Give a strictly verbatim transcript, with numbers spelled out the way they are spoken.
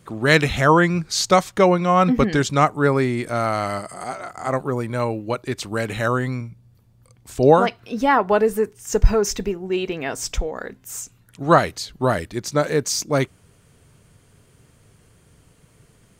red herring stuff going on, mm-hmm. but there's not really, uh, I, I don't really know what it's red herring for. Like, yeah, what is it supposed to be leading us towards? Right, right. It's not, it's like,